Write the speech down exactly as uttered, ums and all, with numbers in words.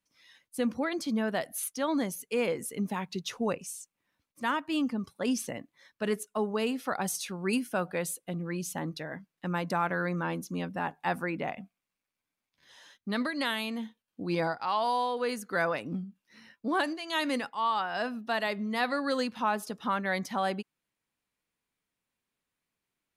It's important to know that stillness is, in fact, a choice. It's not being complacent, but it's a way for us to refocus and recenter. And my daughter reminds me of that every day. Number nine, we are always growing. One thing I'm in awe of, but I've never really paused to ponder until I